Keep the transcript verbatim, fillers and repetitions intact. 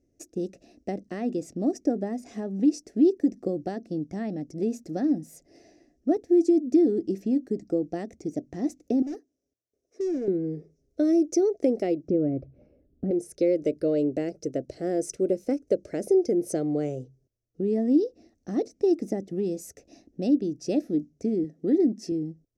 but I guess most of us have wished we could go back in time at least once. What would you do if you could go back to the past, Emma? Hmm, I don't think I'd do it. I'm scared that going back to the past would affect the present in some way. Really? I'd take that risk. Maybe Jeff would too, wouldn't you?